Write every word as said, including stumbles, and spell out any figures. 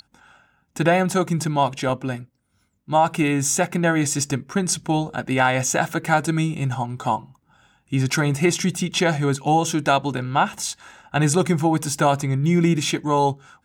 Today I'm talking to Mark Jobling. Mark is Secondary Assistant Principal at the I S F Academy in Hong Kong. He's a trained history teacher who has also dabbled in maths and is looking forward to starting a new leadership role